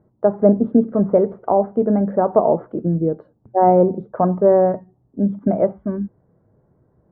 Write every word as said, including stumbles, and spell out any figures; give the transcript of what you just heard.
dass wenn ich nicht von selbst aufgebe, mein Körper aufgeben wird. Weil ich konnte nichts mehr essen.